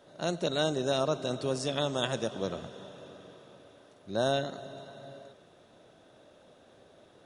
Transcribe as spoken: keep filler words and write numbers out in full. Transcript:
أنت الآن إذا أردت أن توزعها ما أحد يقبلها، لا